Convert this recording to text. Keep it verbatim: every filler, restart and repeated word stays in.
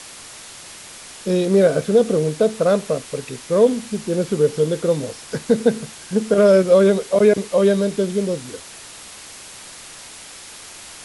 Eh, mira, es una pregunta trampa, porque Chrome sí tiene su versión de Chrome O S. Pero es- obvia- obvia- obviamente es Windows diez.